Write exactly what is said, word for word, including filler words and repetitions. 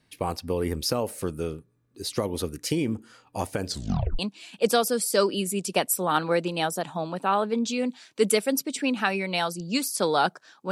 responsibility himself for the, the struggles of the team offensively. It's also so easy to get salon-worthy nails at home with Olive and June. The difference between how your nails used to look when